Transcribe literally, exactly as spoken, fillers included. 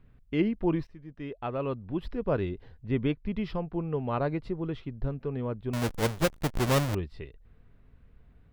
এই পরিস্থিতিতে আদালত বুঝতে পারে যে ব্যক্তিটি সম্পূর্ণ মারা গেছে বলে সিদ্ধান্ত নেওয়ার জন্য পর্যাপ্ত প্রমাণ রয়েছে।